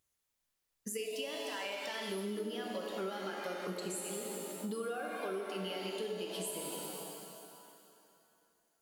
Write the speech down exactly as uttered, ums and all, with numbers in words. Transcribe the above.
যেতিয়া তাই এটা লুংলুঙীয়া পথৰুৱা বাটত উঠিছিল, দূৰৰ সৰু তিনিআলিটোত দেখিছিল